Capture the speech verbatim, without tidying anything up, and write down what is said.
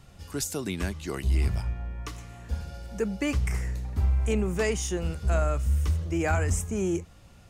Kristalina Georgieva. The big innovation of the R S T